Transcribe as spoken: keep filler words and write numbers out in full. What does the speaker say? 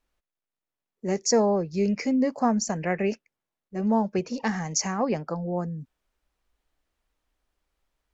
และโจยืนขึ้นด้วยความสั่นระริกและมองไปที่อาหารเช้าอย่างกังวล